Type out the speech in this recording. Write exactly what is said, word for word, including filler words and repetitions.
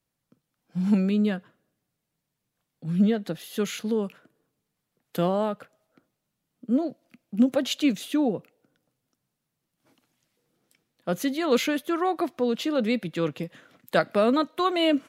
У меня... У меня-то все шло так. Ну, ну почти все. Отсидела шесть уроков, получила две пятерки. Так, по анатомии